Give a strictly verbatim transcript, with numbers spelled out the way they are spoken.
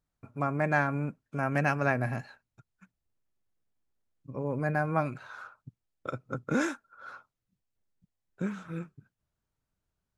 มาแม่น้ำน้ำแม่น้ำอะไรนะฮะโอ้แม่น้ำวัง